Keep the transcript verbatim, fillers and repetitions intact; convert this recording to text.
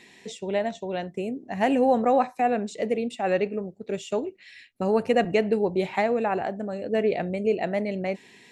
الشغلانة شغلانتين، هل هو مروّح فعلًا مش قادر يمشي على رجله من كتر الشغل، فهو كده بجد هو بيحاول على قد ما يقدر يأمِّن لي الأمان المادي